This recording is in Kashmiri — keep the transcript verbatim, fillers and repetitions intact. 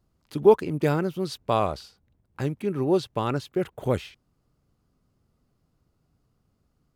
ژٕ گوکھ امتحانس منٛز پاس امہ کنۍ روز پانس پٮ۪ٹھ خۄش۔